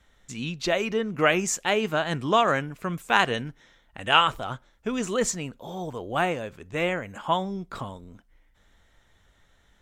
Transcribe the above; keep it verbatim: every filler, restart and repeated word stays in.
Jaden, Grace, Ava and Lauren from Fadden, and Arthur, who is listening all the way over there in Hong Kong.